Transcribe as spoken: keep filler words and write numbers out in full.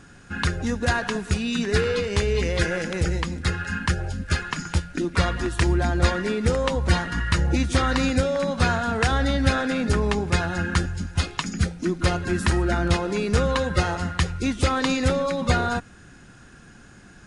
You got to feel it. Look up his soul and running over. It's running over, running, running over. Look up his soul and running over. It's running over.